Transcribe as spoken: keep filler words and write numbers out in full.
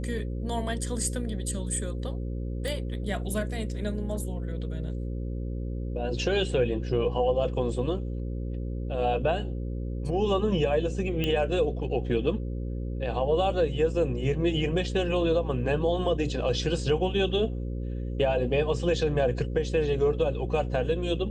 Çünkü normal çalıştığım gibi çalışıyordum. Ve ya uzaktan eğitim inanılmaz zorluyordu beni. Ben şöyle söyleyeyim şu havalar konusunu. Ee, ben Muğla'nın yaylası gibi bir yerde oku- okuyordum. E, havalar da yazın yirmi yirmi beş derece oluyordu ama nem olmadığı için aşırı sıcak oluyordu. Yani benim asıl yaşadığım yer kırk beş derece gördüğü halde o kadar terlemiyordum.